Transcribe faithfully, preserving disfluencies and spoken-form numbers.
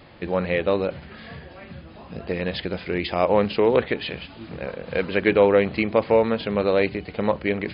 He had one header that, that Dennis could have threw his hat on. So look, it's just, uh, it was a good all-round team performance, and we're delighted to come up here and get